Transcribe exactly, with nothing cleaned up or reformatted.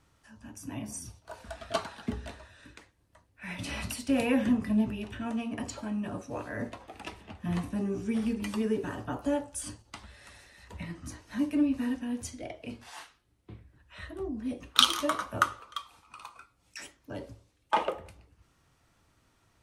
So that's nice. All right, today I'm gonna be pounding a ton of water. I've been really, really bad about that. And I'm not gonna be bad about it today. I had a lid. Where'd it go? Oh, lid.